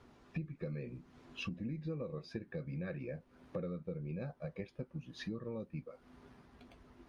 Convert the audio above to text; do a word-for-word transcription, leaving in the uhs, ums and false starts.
Típicament, s'utilitza la recerca binària per a determinar aquesta posició relativa.